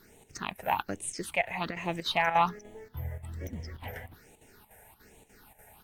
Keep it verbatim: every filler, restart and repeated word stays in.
time for that. Let's just get her to have a shower.